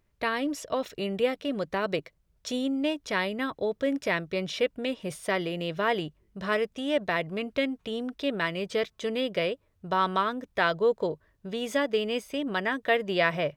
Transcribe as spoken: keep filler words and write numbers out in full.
Times of India के मुताबिक, चीन ने चाइना ओपन चैंपियनशिप में हिस्सा लेने वाली, भारतीय बैडमिंटन टीम के मैनेजर चुने गए बामांग तागो को, वीज़ा देने से मना कर दिया है.